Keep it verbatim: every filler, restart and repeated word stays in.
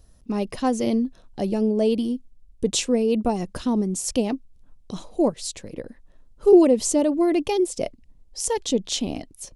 My cousin, a young lady, betrayed by a common scamp, a horse trader. Who would have said a word against it? Such a chance.